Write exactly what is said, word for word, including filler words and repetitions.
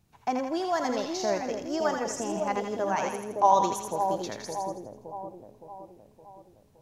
And we want to make sure that you understand how to utilize all these cool features.